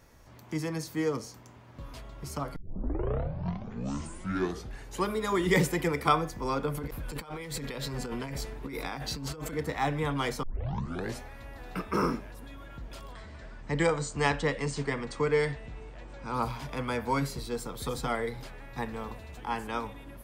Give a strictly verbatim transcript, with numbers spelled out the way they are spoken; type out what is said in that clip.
He's in his feels. He's talking. Feels. So let me know what you guys think in the comments below. Don't forget to comment your suggestions of next reactions. Don't forget to add me on my social media. I do have a Snapchat, Instagram, and Twitter. Uh, and my voice is just, I'm so sorry. I know. I know.